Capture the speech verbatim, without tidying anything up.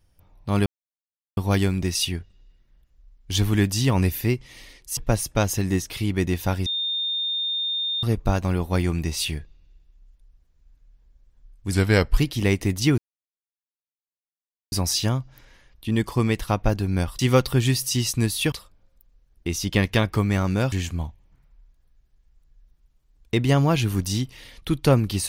dans le royaume des cieux. Je vous le dis, en effet, si ne passe pas celle des scribes et des pharisiens, vous n'entrerez pas dans le royaume des cieux. Vous avez appris qu'il a été dit aux anciens, tu ne commettras pas de meurtre. Si votre justice ne surtre, et si quelqu'un commet un meurtre, jugement. Eh bien moi je vous dis, tout homme qui se